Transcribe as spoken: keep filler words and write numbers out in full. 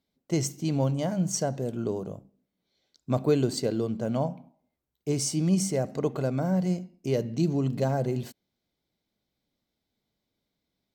testimonianza per loro. Ma quello si allontanò e si mise a proclamare e a divulgare il